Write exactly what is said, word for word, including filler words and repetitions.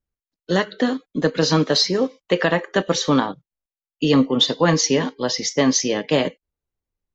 L'acte de presentació té caràcter personal i, en conseqüència, l'assistència a aquest.